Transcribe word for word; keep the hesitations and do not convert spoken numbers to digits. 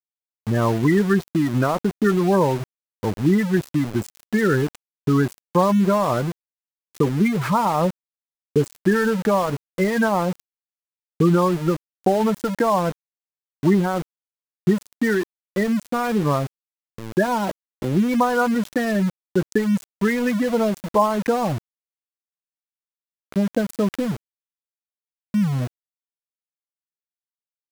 Now we have received not the spirit of the world, but we have received the Spirit who is from God. So we have the Spirit of God in us, who knows the fullness of God. We have His Spirit inside of us, that we might understand the things freely given us by God. I think that's so cool.